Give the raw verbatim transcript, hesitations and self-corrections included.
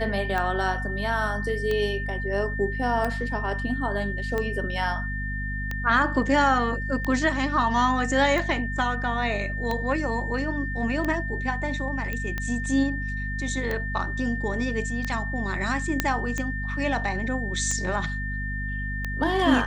没聊了，怎么样？最近感觉股票市场还挺好的，你的收益怎么样？啊，股票呃股市很好吗？我觉得也很糟糕哎。我我有我有我没有买股票，但是我买了一些基金，就是绑定国内一个基金账户嘛。然后现在我已经亏了百分之五十了。妈呀，